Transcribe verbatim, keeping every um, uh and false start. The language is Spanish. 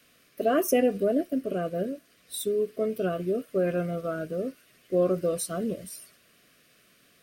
Tras ser buena temporada, su contrato fue renovado por dos años.